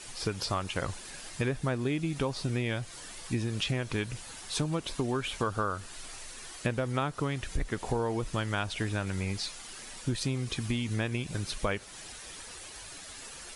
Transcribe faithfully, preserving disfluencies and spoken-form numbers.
said Sancho, and if my lady Dulcinea is enchanted, so much the worse for her. And I'm not going to pick a quarrel with my master's enemies, who seem to be many and spiteful.